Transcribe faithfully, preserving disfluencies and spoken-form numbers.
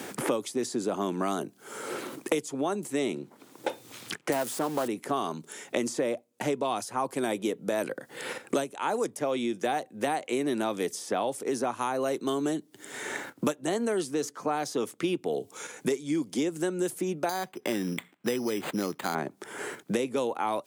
Folks, this is a home run. It's one thing to have somebody come and say, hey, boss, how can I get better? Like, I would tell you that that in and of itself is a highlight moment. But then there's this class of people that you give them the feedback and they waste no time. They go out